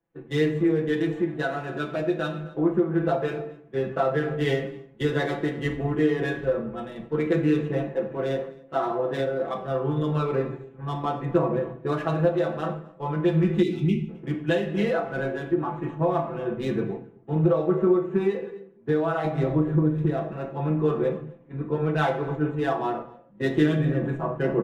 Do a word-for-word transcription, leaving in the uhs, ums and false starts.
JSC ও জেডিসির যারা result পাইতে চান অবশ্যই অবশ্যই তাদের তাদের যে যে জায়গাতে যে বোর্ডে মানে পরীক্ষা দিয়েছেন এরপরে তা ওদের আপনার রোল নাম্বার নাম্বার দিতে হবে, দেওয়ার সাথে সাথে আপনার কমেন্টের নিচে আমি রিপ্লাই দিয়ে আপনার রেজাল্টটি মার্কশিট সহ আপনারা দিয়ে দেবো। বন্ধুরা অবশ্যই অবশ্যই দেওয়ার আগে অবশ্যই অবশ্যই আপনারা কমেন্ট করবেন, কিন্তু কমেন্টের আগে অবশ্যই আমার যে চ্যানেলটি সাবস্ক্রাইব